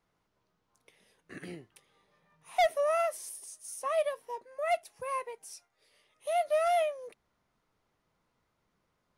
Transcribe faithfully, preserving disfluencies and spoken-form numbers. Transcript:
I've lost sight of the white rabbit, and I'm